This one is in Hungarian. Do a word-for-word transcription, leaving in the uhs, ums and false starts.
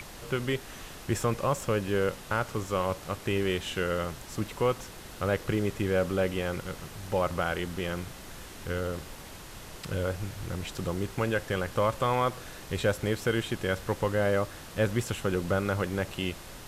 többi. Viszont az, hogy áthozza a, a tévés uh, szutykot, a legprimitívebb, legilyen barbáribb ilyen, uh, uh, nem is tudom mit mondjak, tényleg tartalmat, és ezt népszerűsíti, ezt propagálja, ez biztos vagyok benne, hogy neki